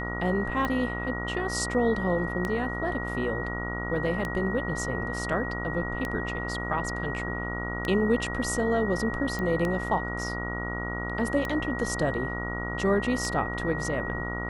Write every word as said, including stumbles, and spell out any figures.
and Patty had just strolled home from the athletic field, where they had been witnessing the start of a paper chase cross-country, in which Priscilla was impersonating a fox. As they entered the study, Georgie stopped to examine